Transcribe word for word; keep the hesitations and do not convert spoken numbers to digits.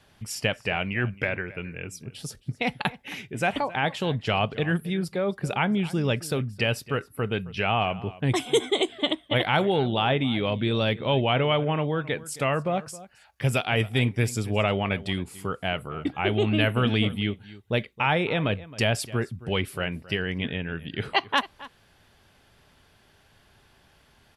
step down, you're better than this, which is like, man, is that how actual job interviews go? Because I'm usually like so desperate for the job, like, like I will lie to you. I'll be like, oh, why do I want to work at Starbucks? Because I think this is what I want to do forever. I will never leave you. Like, I am a desperate boyfriend during an interview.